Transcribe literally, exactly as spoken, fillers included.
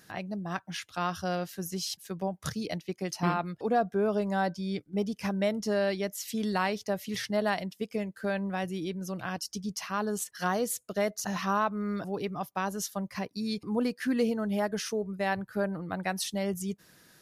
eigene Markensprache für sich, für Bonprix entwickelt haben. Mhm. Oder Boehringer, die Medikamente jetzt viel leichter, viel schneller entwickeln können, weil sie eben so eine Art digitales Reißbrett haben, wo eben auf Basis von K I Moleküle hin und her geschoben werden können und man ganz schnell sieht,